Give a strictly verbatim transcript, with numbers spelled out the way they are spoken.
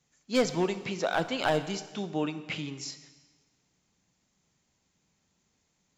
Yes, bowling pins. I think I have these two bowling pins.